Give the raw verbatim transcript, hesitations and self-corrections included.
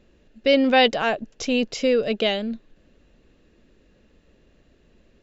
Been read at T two again.